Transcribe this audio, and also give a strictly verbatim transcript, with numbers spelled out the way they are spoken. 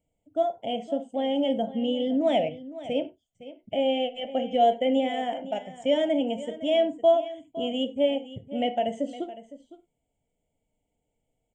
Eso fue en el dos mil nueve, ¿sí? Eh, pues yo tenía vacaciones en ese tiempo y dije, me parece súper